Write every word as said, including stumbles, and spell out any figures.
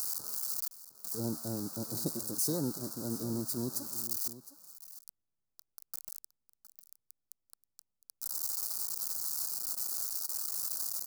En, en, en, sí, en, en, en infinito.